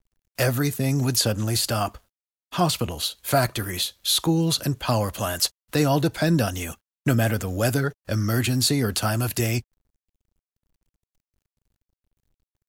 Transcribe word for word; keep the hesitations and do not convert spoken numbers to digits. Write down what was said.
everything would suddenly stop. Hospitals, factories, schools, and power plants, they all depend on you. No matter the weather, emergency, or time of day,